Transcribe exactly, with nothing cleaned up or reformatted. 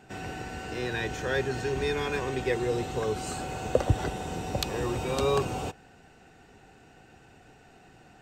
And I tried to zoom in on it. Let me get really close. There we go.